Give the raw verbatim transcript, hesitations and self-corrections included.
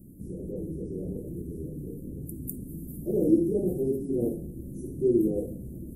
Allora iniziamo un pochettino su quello